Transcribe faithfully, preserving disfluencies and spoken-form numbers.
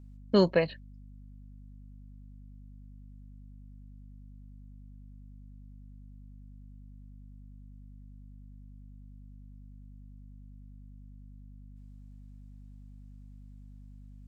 Súper.